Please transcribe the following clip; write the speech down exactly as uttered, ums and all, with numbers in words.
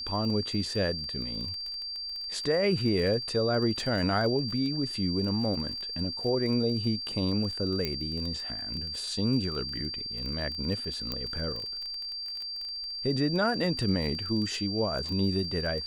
Upon which he said to me, "Stay here till I return. I will be with you in a moment." And accordingly he came with a lady in his hand, of singular beauty and magnificently apparelled. He did not intimate who she was, neither did I